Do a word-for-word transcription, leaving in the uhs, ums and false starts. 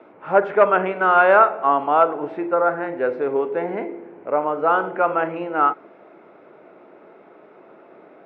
हज का महीना आया, आमाल उसी तरह हैं जैसे होते हैं। रमज़ान का महीना